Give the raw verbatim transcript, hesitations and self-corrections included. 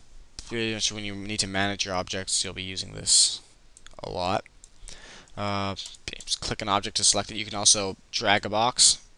pretty much when you need to manage your objects, you'll be using this a lot. Uh, just click an object to select it. You can also drag a box